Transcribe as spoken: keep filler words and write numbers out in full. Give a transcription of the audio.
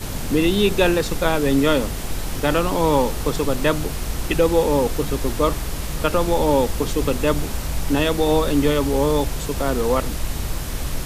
mbiɗa yi galle sukaɓe joyo gadano o ko suka debbo ɗiɗoɓo o ko suka gorko tatoɓo o ko suka debbo nayoɓo o e joyoɓo o ko sukaɓe worɓe